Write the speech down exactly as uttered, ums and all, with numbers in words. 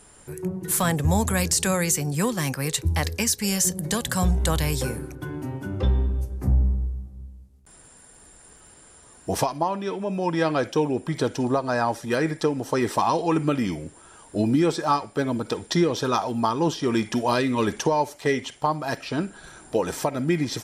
Find more great stories in your language at s b s dot com dot a u. Wa fa mauni uma morianga e tolu o pita tūlanga ya ofi ai le tau mawhai e whaau o le maliu. O mio se a upenga matautia o se la o malosi o le tuainga o le twelve K Pump Action po le whanamili se